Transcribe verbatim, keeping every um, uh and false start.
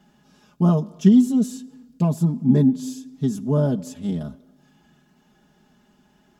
Well, Jesus doesn't mince his words here.